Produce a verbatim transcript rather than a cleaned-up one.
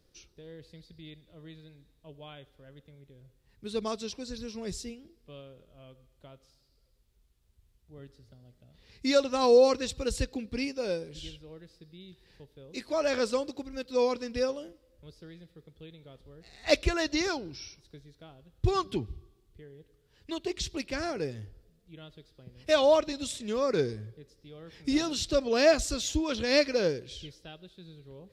There seems to be a reason, a why for everything we do. Meus amados, as coisas de Deus não é assim. But, uh, God's words is not like that. E Ele dá ordens para ser cumpridas. He gives orders to be fulfilled. E qual é a razão do cumprimento da ordem dele? What's the reason for completing God's word? É que Ele é Deus. It's because He's God. Ponto. Period. Não tem que explicar. You don't have to explain it. É a ordem do Senhor. It's the order from God. E Ele estabelece as suas regras. He establishes His rule.